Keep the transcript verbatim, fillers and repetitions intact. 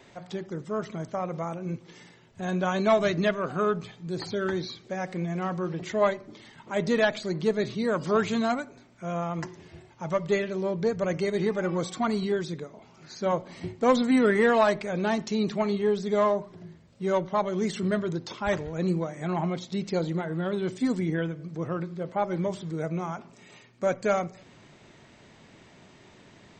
that particular verse, and I thought about it, and, and I know they'd never heard this series back in Ann Arbor, Detroit. I did actually give it here, a version of it. Um, I've updated it a little bit, but I gave it here, but it was twenty years ago. So those of you who are here like uh, nineteen, twenty years ago, you'll probably at least remember the title anyway. I don't know how much details you might remember. There's a few of you here that would heard it. Probably most of you have not. But... Um,